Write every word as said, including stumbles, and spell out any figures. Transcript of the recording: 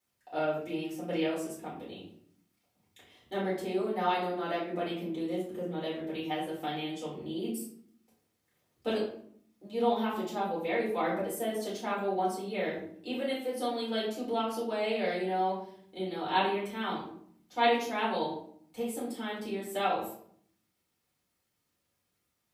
of being somebody else's company. Number two, now I know not everybody can do this because not everybody has the financial needs, but you don't have to travel very far, but it says to travel once a year, even if it's only like two blocks away or, you know, you know, out of your town. Try to travel. Take some time to yourself.